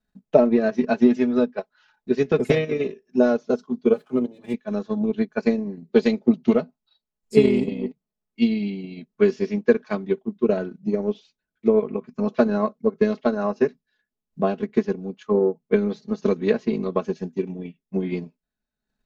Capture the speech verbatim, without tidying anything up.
También así, así decimos acá. Yo siento Exacto. que las, las culturas colombianas y mexicanas son muy ricas en, pues, en cultura, Sí, eh, y pues ese intercambio cultural, digamos, lo, lo que estamos planeado, lo que tenemos planeado hacer va a enriquecer mucho, pues, nues- nuestras vidas y nos va a hacer sentir muy, muy bien.